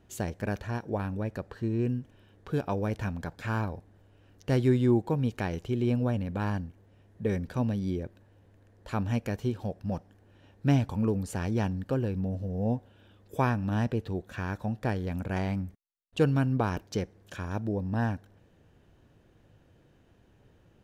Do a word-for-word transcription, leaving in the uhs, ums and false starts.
ใส่กระทะวางไว้กับพื้นเพื่อเอาไว้ทำกับข้าวแต่อยู่ๆก็มีไก่ที่เลี้ยงไว้ในบ้านเดินเข้ามาเหยียบทำให้กะทิหกหมดแม่ของลุงสายันก็เลยโมโหขว้างไม้ไปถูกขาของไก่อย่างแรงจนมันบาดเจ็บขาบวมมาก